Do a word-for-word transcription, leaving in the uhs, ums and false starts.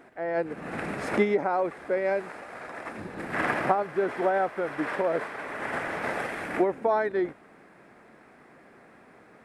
and ski house fans, I'm just laughing because we're finding